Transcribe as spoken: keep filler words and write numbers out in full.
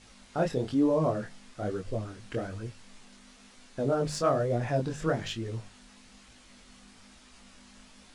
I think you are, I replied dryly. And I'm sorry I had to thrash you.